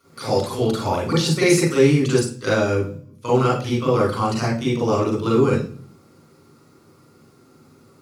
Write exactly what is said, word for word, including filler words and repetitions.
called cold calling, which is basically you just uh, phone up people or contact people out of the blue and